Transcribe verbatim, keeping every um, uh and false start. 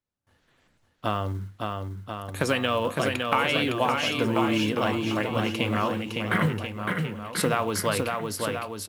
Um, um, um, because I know, because like, I know, I, I watched I the movie like right when it came out, when it came out, it came out, came out. So that was like, so that was like, so that was